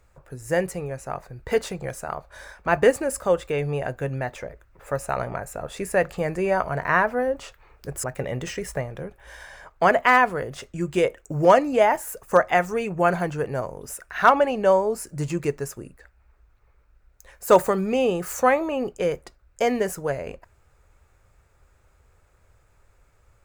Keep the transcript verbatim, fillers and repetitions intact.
presenting yourself and pitching yourself. My business coach gave me a good metric for selling myself. She said, Candia, on average, it's like an industry standard. On average, you get one yes for every one hundred no's. How many no's did you get this week? So for me, framing it in this way,